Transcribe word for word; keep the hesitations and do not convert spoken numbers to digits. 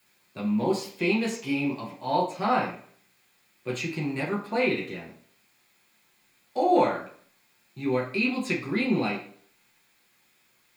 The most famous game of all time, but you can never play it again. Or you are able to greenlight